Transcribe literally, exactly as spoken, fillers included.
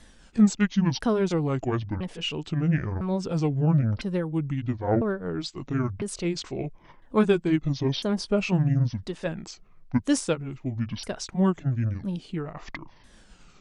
Conspicuous colors are likewise beneficial to many animals as a warning to their would-be devourers that they are distasteful, or that they possess some special means of defense, but this subject will be discussed more conveniently hereafter.